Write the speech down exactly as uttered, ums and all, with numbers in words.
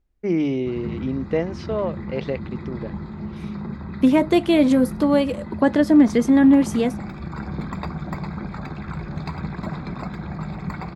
Y intenso es la escritura. Fíjate que yo estuve cuatro semestres en la universidad